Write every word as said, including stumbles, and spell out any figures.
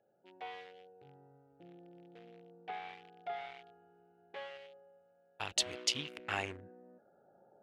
Atme tief ein